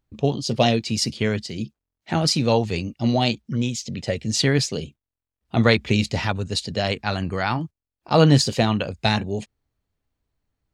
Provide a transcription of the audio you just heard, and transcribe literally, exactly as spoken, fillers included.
importance of IoT security, how it's evolving, and why it needs to be taken seriously. I'm very pleased to have with us today Alan Grau. Alan is the founder of Bad Wolf.